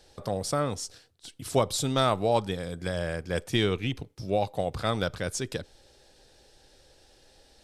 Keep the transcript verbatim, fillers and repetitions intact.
À ton sens, tu, il faut absolument avoir de, de, la, de la théorie pour pouvoir comprendre la pratique.